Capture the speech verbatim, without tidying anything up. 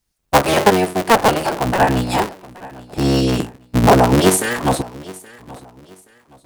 porque ella también fue católica cuando era niña y bueno, misa, nosotros